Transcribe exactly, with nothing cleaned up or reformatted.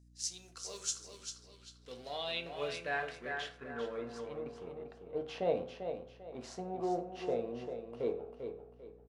seemed close, close, close. The line was that which the noise indicated. A chain, a single chain cable.